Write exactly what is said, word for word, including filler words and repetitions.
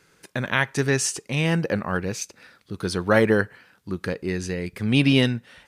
an activist and an artist. Luca's a writer. Luca is a comedian,